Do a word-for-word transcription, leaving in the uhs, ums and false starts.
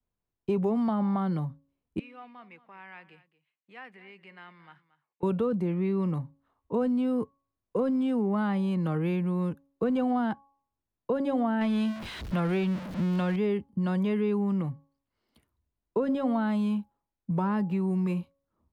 Igbo mma mmanụ, ihe ọma mekwara gị, ya dịrị gị na mma. Udo dịrị unu. Onye onye uwe anyị nọrọ onye nwa onye nwe anyị nọrọ nọnyere unu. Onye nwe anyị gbaa gị ume.